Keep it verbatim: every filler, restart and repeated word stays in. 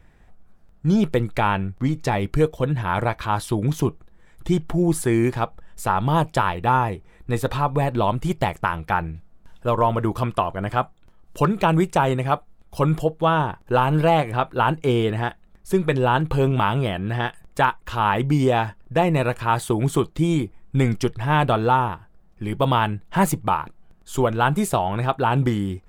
นี่เป็นการวิจัยเพื่อค้นหาราคาสูงสุดที่ผู้ซื้อครับสามารถจ่ายได้ในสภาพแวดล้อมที่แตกต่างกันเราลองมาดูคำตอบกันนะครับผลการวิจัยนะครับค้นพบว่าร้านแรกครับร้าน A นะฮะซึ่งเป็นร้านเพิงหมาแหงนนะฮะจะขายเบียร์ได้ในราคาสูงสุดที่ หนึ่งจุดห้า ดอลลาร์หรือประมาณห้าสิบบาทส่วนร้านที่สองนะครับร้าน B